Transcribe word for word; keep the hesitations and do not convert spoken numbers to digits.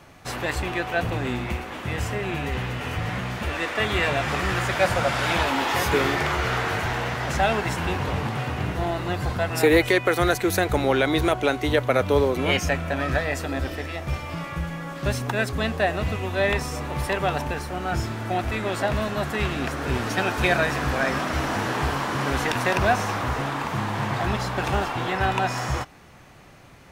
La situación yo trato de, de hacer el, el detalle a la polilla, en este caso a la polilla del muchacho, sí. Es algo distinto, no, no enfocarlo. Sería que hay personas que usan como la misma plantilla para todos, ¿no? Exactamente, a eso me refería. Entonces, si te das cuenta, en otros lugares observa a las personas, como te digo, o sea, no, no estoy echando tierra, dicen por ahí, ¿no? Pero si observas, hay muchas personas que ya nada más